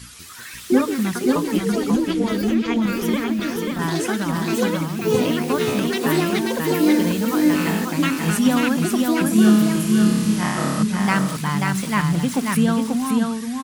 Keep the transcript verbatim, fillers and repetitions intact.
Nước nó sẽ có cái có âm thanh và sau đó sau đó sẽ tốt cái cái cái đấy nó gọi là cái cái riêu ấy, riêu riêu là nam của bà làm sẽ làm cái cục riêu, cục riêu đúng không?